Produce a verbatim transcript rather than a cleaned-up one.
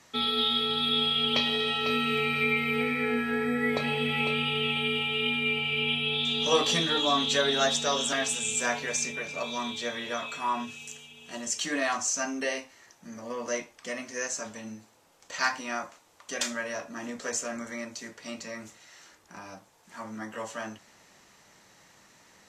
Hello Kindred Longevity Lifestyle Designers, this is Zach here, secrets of longevity dot com, and it's Q and A on Sunday. I'm a little late getting to this. I've been packing up, getting ready at my new place that I'm moving into, painting, uh, helping my girlfriend.